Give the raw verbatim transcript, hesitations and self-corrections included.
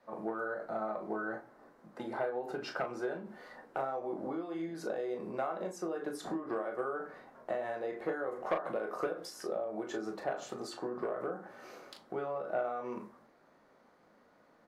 where uh, where the high voltage comes in. Uh, we will use a non-insulated screwdriver and a pair of crocodile clips, uh, which is attached to the screwdriver. We'll um,